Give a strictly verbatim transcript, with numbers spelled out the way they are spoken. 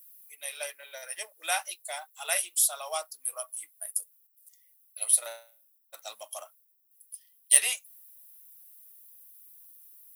Innalillahi wa inna ilaihi raji'un. Ulaika alaihim salawatu min rabbihim. Nah itu. Dalam surat Al-Baqarah. Jadi